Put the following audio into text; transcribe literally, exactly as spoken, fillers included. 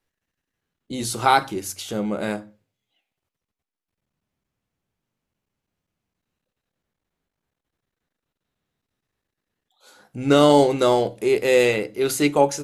Isso, hackers que chama, é. Não, não. É, é, eu sei qual que você